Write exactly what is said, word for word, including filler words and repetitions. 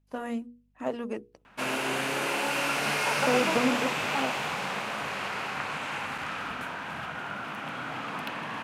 تمام، حلو جدا. طيب بما